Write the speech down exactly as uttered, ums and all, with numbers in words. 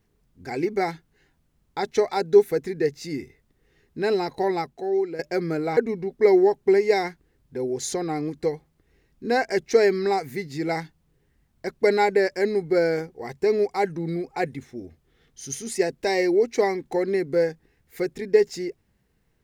galiba atsɔ ado fetri detsie. Ne lãkɔ lãkɔwo le eme la, eɖuɖu kple wɔ kple ya ɖe wòsɔna ŋutɔ. Ne etsɔe mla vidzi la, ekpena ɖe enu be wòate ŋu aɖu nu aɖi ƒo. Susu sia tae wotsɔa ŋkɔ nɛ be fetridetsi.